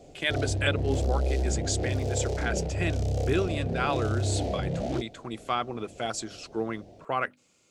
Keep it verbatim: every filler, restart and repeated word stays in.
Cannabis edibles market is expanding to surpass ten billion dollars by twenty twenty-five, one of the fastest growing product